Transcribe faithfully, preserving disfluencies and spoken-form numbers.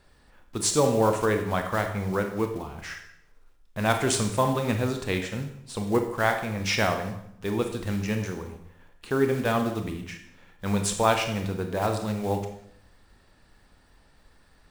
but still more afraid of my cracking red whiplash. And after some fumbling and hesitation, some whip cracking and shouting, they lifted him gingerly, carried him down to the beach, and went splashing into the dazzling welter.